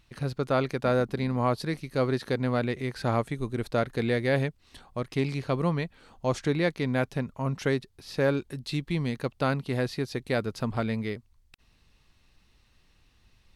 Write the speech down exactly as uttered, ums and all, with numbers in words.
एक हस्पताल के ताज़ा तरीन मुहावरे की कवरेज करने वाले एक सहाफ़ी को गिरफ़्तार कर लिया गया है। और खेल की खबरों में ऑस्ट्रेलिया के नेथन ऑन्ट्रेज सेल जीपी में कप्तान की हैसियत से क़यादत संभालेंगे।